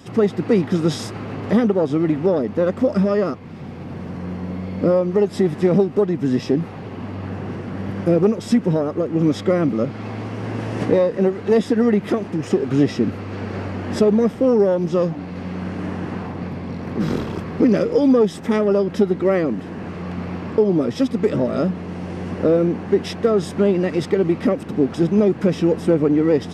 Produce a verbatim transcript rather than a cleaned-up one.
place to be because the handlebars are really wide. They're quite high up um, relative to your whole body position, uh, but not super high up like was on a Scrambler. Yeah, in a, they're in a really comfortable sort of position. So my forearms are, you know, almost parallel to the ground, almost, just a bit higher, um, which does mean that it's going to be comfortable because there's no pressure whatsoever on your wrist.